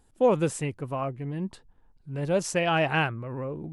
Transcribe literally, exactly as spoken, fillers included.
For the sake of argument, let us say I am a rogue.